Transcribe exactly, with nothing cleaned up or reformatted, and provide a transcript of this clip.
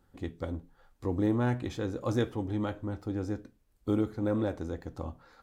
képpen problémák, és ez azért problémák, mert hogy azért örökre nem lehet ezeket a